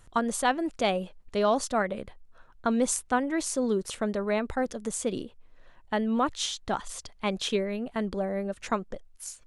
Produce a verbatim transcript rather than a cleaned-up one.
On the seventh day they all started, amidst thunderous salutes from the ramparts of the city, and much dust and cheering and blaring of trumpets.